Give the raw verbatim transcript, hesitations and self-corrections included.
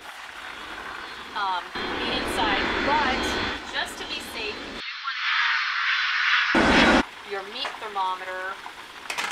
um, be inside, but just to be safe, you do want to have your meat thermometer